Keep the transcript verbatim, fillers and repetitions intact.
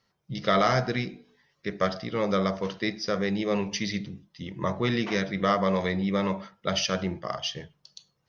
I Caladri che partirono dalla fortezza venivano uccisi tutti, ma quelli che arrivavano venivano lasciati in pace.